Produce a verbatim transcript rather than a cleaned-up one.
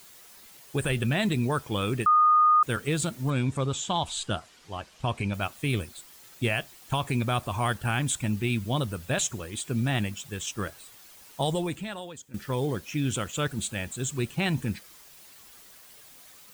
With a demanding workload, it, there isn't room for the soft stuff, like talking about feelings. Yet, talking about the hard times can be one of the best ways to manage this stress. Although we can't always control or choose our circumstances, we can control